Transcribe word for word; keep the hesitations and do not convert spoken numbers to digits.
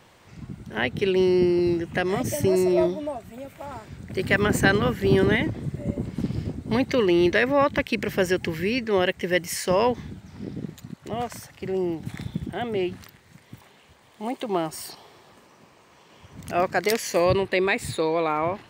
Ai, que lindo, tá mansinho. Tem que amassar novinho, né? É. Muito lindo. Aí eu volto aqui para fazer outro vídeo, uma hora que tiver de sol. Nossa, que lindo. Amei. Muito manso. Ó, cadê o sol? Não tem mais sol lá, ó.